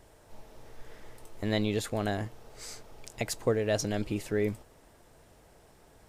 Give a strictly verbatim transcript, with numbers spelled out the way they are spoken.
and then you just want to export it as an M P three.